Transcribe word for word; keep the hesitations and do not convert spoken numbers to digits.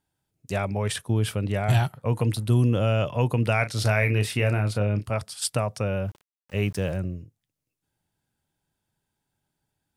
ja, mooiste koers van het jaar. Ja. Ook om te doen, uh, ook om daar te zijn. Siena is een prachtige stad, uh, eten en